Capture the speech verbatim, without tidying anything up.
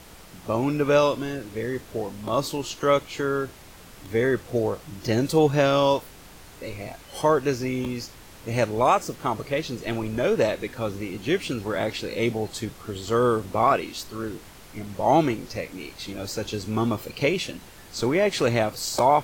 bone development, very poor muscle structure, very poor dental health. They had heart disease. They had lots of complications, and we know that because the Egyptians were actually able to preserve bodies through embalming techniques, you know, such as mummification. So we actually have soft